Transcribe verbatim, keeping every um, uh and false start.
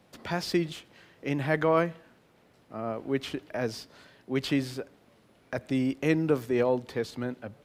passage in Haggai, uh, which as which is at the end of the Old Testament, a